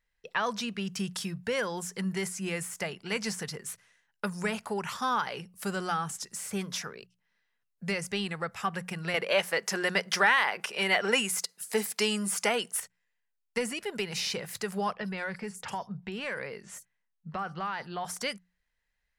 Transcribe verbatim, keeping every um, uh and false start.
L G B T Q bills in this year's state legislatures, a record high for the last century. There's been a Republican-led effort to limit drag in at least fifteen states. There's even been a shift of what America's top beer is. Bud Light lost it.